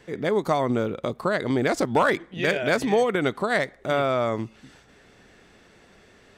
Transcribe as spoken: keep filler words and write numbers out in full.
They were calling it a crack. I mean, that's a break. Yeah, that, that's yeah. more than a crack. Um,